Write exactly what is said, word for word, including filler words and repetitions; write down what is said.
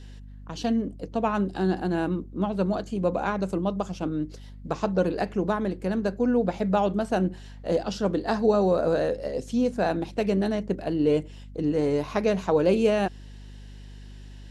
عشان طبعا انا انا معظم وقتي ببقى قاعده في المطبخ عشان بحضر الاكل وبعمل الكلام ده كله، وبحب اقعد مثلا آه، اشرب القهوه و- آه، فيه، فمحتاجه ان انا تبقى ال- الحاجه اللي حواليا